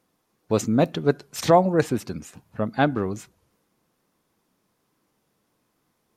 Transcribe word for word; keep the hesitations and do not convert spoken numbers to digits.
was met with strong resistance from Ambrose.